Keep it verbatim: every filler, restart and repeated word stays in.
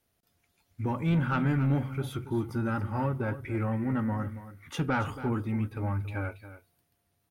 با این همه مهر سکوت زدنها در پیرامونمان چه برخوردی میتوان کرد؟